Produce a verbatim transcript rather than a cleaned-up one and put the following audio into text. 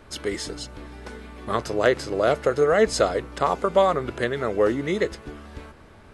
spaces. Mount the light to the left or to the right side, top or bottom, depending on where you need it.